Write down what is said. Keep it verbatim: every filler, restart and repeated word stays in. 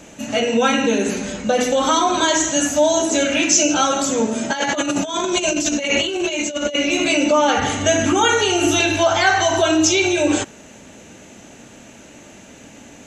and wonders, but for how much the souls you're reaching out to are conforming to the image of the living God, the groanings will forever continue.